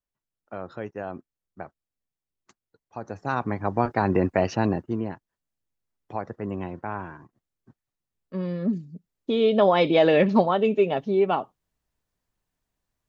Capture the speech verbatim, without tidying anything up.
เออเคยจะแบบพอจะทราบไหมครับว่าการเรียนแฟชั่นน่ะที่เนี่ยพอจะเป็นยังไงบ้างอืมพี่ no idea เลยเพราะว่าจริงๆอ่ะพี่แบบ